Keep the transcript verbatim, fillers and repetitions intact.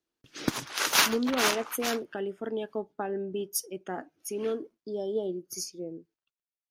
Mundu Aberatsean Kaliforniako Palm Beach eta Zinon ia-ia iritsi ziren.